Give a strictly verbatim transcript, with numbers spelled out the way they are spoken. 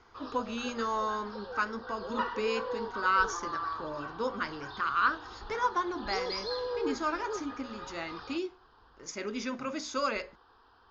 un pochino, fanno un po' gruppetto in classe, d'accordo, ma è l'età, però vanno bene, quindi sono ragazze intelligenti. Se lo dice un professore